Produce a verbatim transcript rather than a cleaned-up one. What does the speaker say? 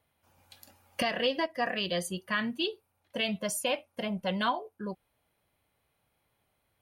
Carrer de Carreras i Candi, trenta-set trenta-nou local.